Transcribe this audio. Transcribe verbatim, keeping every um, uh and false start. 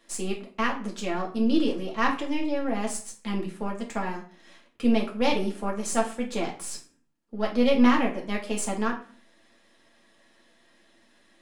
received at the jail immediately after their arrests and before the trial to make ready for the suffragettes. What did it matter that their case had not